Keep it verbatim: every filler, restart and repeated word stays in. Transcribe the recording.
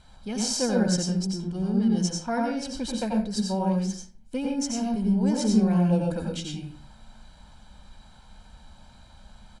Yes, sir, said Mister Bloom in his heartiest prospectus voice. Things have been whizzing around Okochee.